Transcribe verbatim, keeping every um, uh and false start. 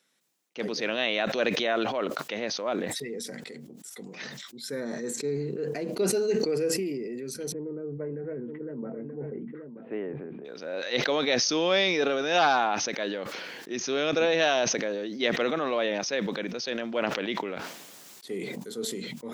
Que pusieron ahí a tuerquear al Hulk. ¿Qué es eso, vale? Sí, o sea, que, como, o sea, es que hay cosas de cosas y ellos hacen unas vainas a veces que la embarran como vehículo. Sí, sí, sí, o sea, es como que suben y de repente, ah, se cayó. Y suben otra vez, ah, se cayó. Y espero que no lo vayan a hacer, porque ahorita se vienen buenas películas. Sí, eso sí.